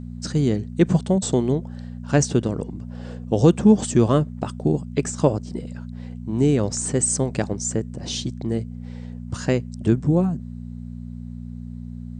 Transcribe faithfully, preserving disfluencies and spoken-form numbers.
réel, et pourtant son nom reste dans l'ombre. Retour sur un parcours extraordinaire. Né en seize cent quarante-sept à Chitenay, près de Blois,